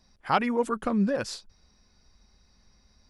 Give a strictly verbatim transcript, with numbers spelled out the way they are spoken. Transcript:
How do you overcome this?